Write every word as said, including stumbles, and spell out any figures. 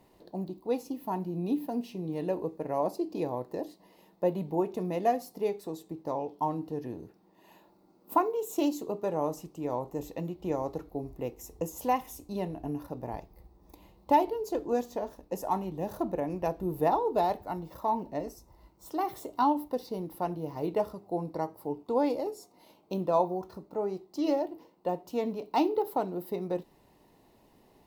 om die kwessie van die nie-funksionele operasieteaters by die Boitumelo Streekshospitaal aan te roer. Van die ses operasieteaters in die teaterkompleks is slegs een in gebruik. Tydens 'n oorsig is aan die lig gebring dat hoewel werk aan die gang is, slegs elf persent van die huidige kontrak voltooi is en daar word geprojekteer dat teen die einde van November